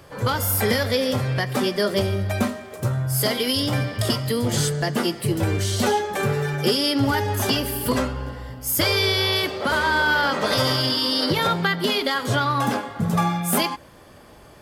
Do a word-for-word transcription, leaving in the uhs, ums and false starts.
Bosse leurré, papier doré, celui qui touche, papier tu mouches. Et moitié fou, c'est pas brillant, papier d'argent.